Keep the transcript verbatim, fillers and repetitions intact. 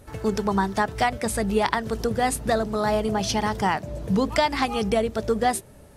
untuk memantapkan kesediaan petugas dalam melayani masyarakat. Bukan hanya dari petugas